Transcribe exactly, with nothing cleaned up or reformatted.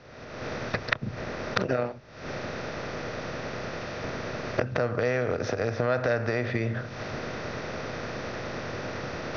اه. طب ايه س- سمعت قد ايه فيه؟